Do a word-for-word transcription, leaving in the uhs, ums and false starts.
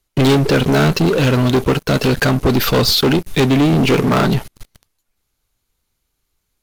Gli internati erano deportati al campo di Fossoli e di lì in Germania.